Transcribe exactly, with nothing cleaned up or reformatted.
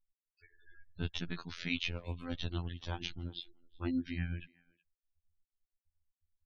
The typical feature of retinal detachment, when viewed